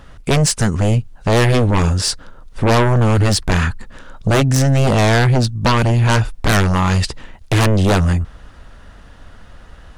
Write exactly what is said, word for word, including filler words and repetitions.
Instantly there he was, thrown on his back, legs in the air, his body half paralyzed, and yelling.